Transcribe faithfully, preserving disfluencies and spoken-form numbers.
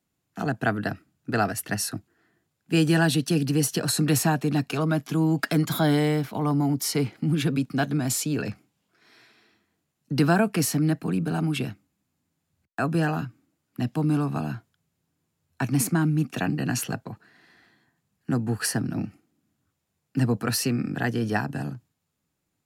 Ale pravda, byla ve stresu. Věděla, že těch dvě stě osmdesát jedna kilometrů k Entré v Olomouci může být nad mé síly. Dva roky jsem nepolíbila muže. Neobjala, nepomilovala. A dnes mám mít rande naslepo. No Bůh se mnou. Nebo prosím, raději ďábel.